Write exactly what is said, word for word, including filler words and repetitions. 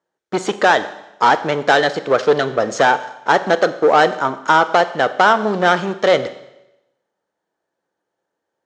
pisikal at mental na sitwasyon ng bansa at natagpuan ang apat na pangunahing trend.